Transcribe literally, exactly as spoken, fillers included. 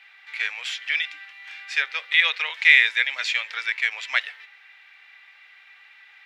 que vemos Unity, ¿cierto? Y otro que es de animación tres D que vemos Maya.